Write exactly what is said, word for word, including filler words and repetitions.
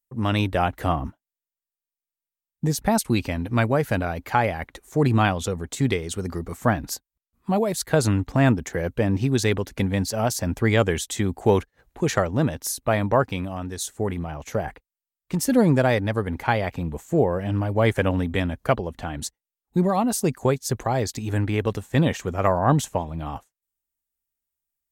money dot com. This past weekend, my wife and I kayaked forty miles over two days with a group of friends. My wife's cousin planned the trip, and he was able to convince us and three others to, quote, push our limits by embarking on this forty-mile trek. Considering that I had never been kayaking before and my wife had only been a couple of times, we were honestly quite surprised to even be able to finish without our arms falling off.